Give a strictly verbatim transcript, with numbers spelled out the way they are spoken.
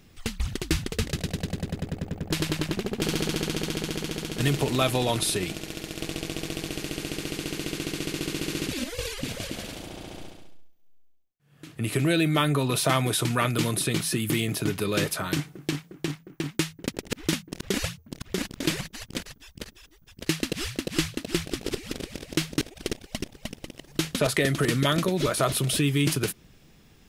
And input level on C. And you can really mangle the sound with some random unsynced C V into the delay time. So that's getting pretty mangled. Let's add some C V to the